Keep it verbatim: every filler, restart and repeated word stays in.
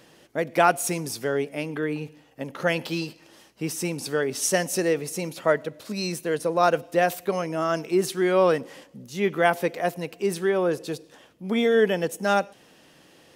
right? God seems very angry and cranky. He seems very sensitive. He seems hard to please. There's a lot of death going on. Israel and geographic ethnic Israel is just weird, and it's not